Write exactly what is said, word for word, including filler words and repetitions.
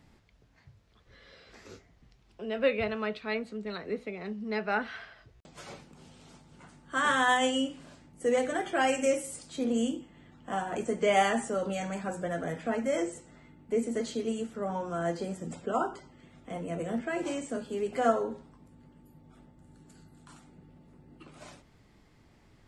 Never again am I trying something like this again. Never. Hi. So we are gonna try this chili. Uh, it's a dare, so me and my husband are gonna try this. This is a chili from uh, Jason's plot, and yeah, we're gonna try this. So here we go.